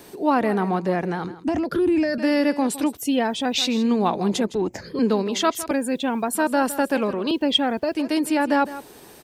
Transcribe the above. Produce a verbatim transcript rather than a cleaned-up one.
o arenă modernă. Dar lucrările de reconstrucție așa și nu au început. În două mii șaptesprezece, Ambasada Statelor Unite și-a arătat intenția de a